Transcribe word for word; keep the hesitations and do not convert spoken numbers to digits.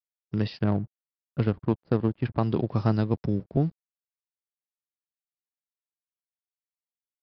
Myślę, że wkrótce wrócisz pan do ukochanego pułku?